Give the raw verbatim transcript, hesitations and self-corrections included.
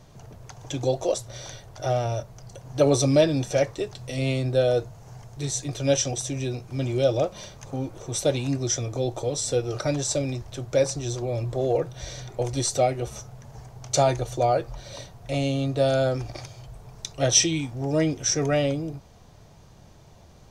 to Gold Coast. Uh, there was a man infected, and uh, this international student Manuela, who, who studied English on the Gold Coast, said that one hundred seventy-two passengers were on board of this Tiger Tiger flight, and um, uh, she rang she rang